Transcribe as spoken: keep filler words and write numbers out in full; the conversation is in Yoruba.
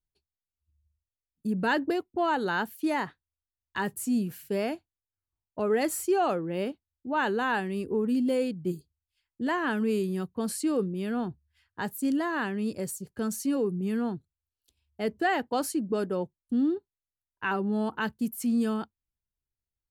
Ìbágbépọ̀ àlàáfíà àti ìfẹ́ ọ̀rẹ́ sí ọ̀rẹ́ wà láàárín orílẹ̀-èdè, láàárín èèyàn kan sí òmíràn àti láàárín ẹ̀sìn kan sí òmíràn. Ètò ẹ̀kọ́ sì gbọdọ̀ kún àwọn akitiyan